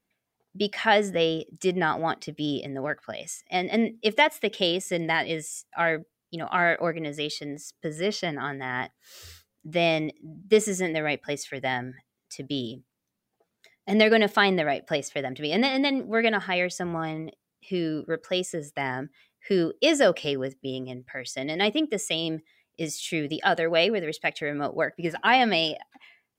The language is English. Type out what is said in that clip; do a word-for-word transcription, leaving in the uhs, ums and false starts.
because they did not want to be in the workplace. And and if that's the case, and that is our, you know, our organization's position on that, then this isn't the right place for them to be. And they're going to find the right place for them to be. And then, and then we're going to hire someone who replaces them, who is okay with being in person. And I think the same is true the other way with respect to remote work, because I am a,